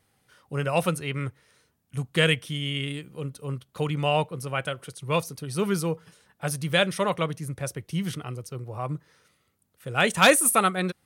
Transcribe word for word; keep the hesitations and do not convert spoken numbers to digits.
Und in der Offense eben Luke Goedeke und, und Cody Mauch und so weiter, Tristan Wirfs natürlich sowieso. Also die werden schon auch, glaube ich, diesen perspektivischen Ansatz irgendwo haben. Vielleicht heißt es dann am Ende,